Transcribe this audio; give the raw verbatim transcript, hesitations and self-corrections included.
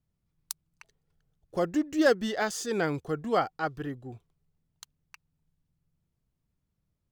Kwadu dua bi ase na nkwadu a abere gu.